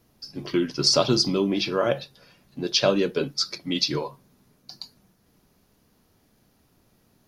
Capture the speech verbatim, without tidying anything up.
Include the Sutter's Mill meteorite and the Chelyabinsk meteor.